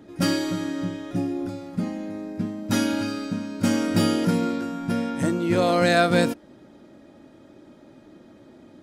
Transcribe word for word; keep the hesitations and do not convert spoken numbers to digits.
And you're everything.